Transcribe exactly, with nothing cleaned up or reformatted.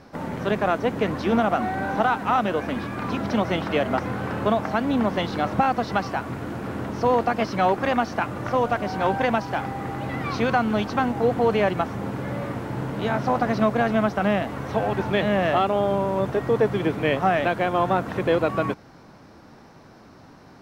それからゼッケンじゅうななばんサラ・アーメド選手、ジプチの選手であります。このさんにんの選手がスパートしました。宋武史が遅れました。宋武史が遅れました。集団の一番後方であります。いや、宋武史が遅れ始めましたね。そうですね、えー、あのー、鉄頭鉄尾ですね、はい、中山をマークしてたようだったんです。